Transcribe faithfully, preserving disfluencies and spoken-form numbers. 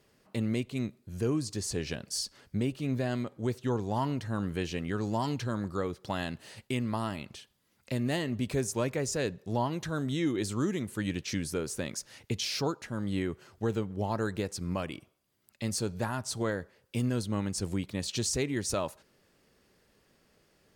and making those decisions, making them with your long-term vision, your long-term growth plan in mind. And then, because like I said, long-term you is rooting for you to choose those things. It's short-term you where the water gets muddy. And so that's where in those moments of weakness, just say to yourself,